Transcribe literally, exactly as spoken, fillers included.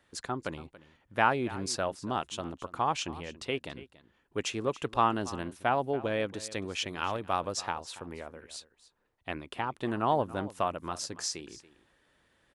His company, valued himself much on the precaution he had taken, which he looked upon as an infallible way of distinguishing Ali Baba's house from the others, and the captain and all of them thought it must succeed.